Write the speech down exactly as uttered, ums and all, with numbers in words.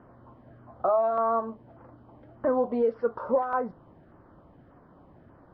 Um, it will be a surprise